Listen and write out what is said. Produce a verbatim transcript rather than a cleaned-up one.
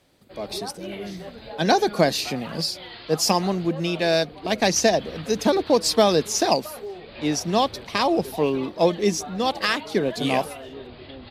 Bucks instead of him. Another question is that someone would need a, like I said, the teleport spell itself is not powerful or is not accurate yeah. enough